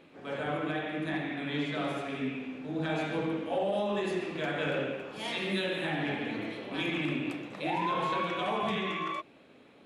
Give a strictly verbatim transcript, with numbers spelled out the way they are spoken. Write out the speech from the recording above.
But I would like to thank Ganesh Shastri, who has put all this together single-handedly with me. Without him,